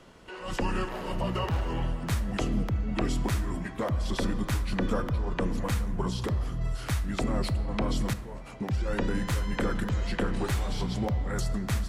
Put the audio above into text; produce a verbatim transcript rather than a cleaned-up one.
Сосредоточен как Джордан в момент броска. Не знаю, что на нас нашло, но вся эта игра никак иначе, как борьба со злом. Rest in peace,